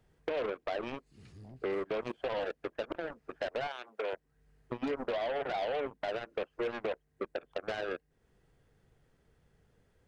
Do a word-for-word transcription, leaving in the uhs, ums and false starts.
todo el país, uh-huh. eh, lo hizo especialmente cerrando, pidiendo ahora, hoy, pagando sueldos de personal